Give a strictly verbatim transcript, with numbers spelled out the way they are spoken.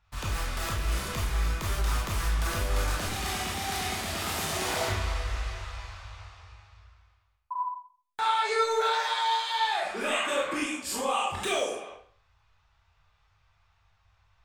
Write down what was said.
Let the beat drop, go!